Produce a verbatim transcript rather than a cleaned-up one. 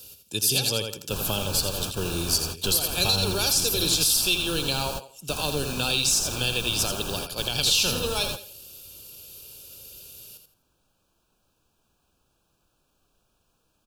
It seems like the final stuff is pretty easy. Just right. And then the rest of it is just figuring out the other nice amenities I would like. Like I have a sure. cooler. I,